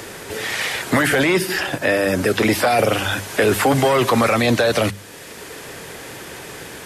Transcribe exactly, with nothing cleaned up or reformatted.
Muy feliz eh, de utilizar el fútbol como herramienta de transición.